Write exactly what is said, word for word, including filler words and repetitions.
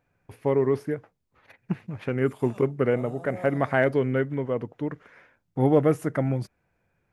سفروا روسيا عشان يدخل طب، لان ابوه كان حلم اه. حياته انه ابنه يبقى دكتور، وهو بس كان منصف